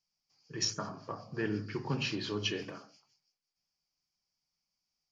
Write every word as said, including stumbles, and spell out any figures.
Ristampa del più conciso Geta.